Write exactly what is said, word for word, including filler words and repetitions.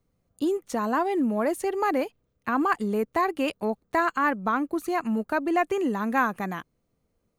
ᱤᱧ ᱪᱟᱞᱟᱣᱮᱱ ᱢᱚᱬᱮ ᱥᱮᱨᱢᱟ ᱨᱮ ᱟᱢᱟᱜ ᱞᱮᱛᱟᱲ ᱜᱮ ᱚᱠᱛᱟ ᱟᱨ ᱵᱟᱝ ᱠᱩᱥᱤᱭᱟᱜ ᱢᱳᱠᱟᱵᱤᱞᱟᱹ ᱛᱮᱧ ᱞᱟᱸᱜᱟ ᱟᱠᱟᱱᱟ ᱾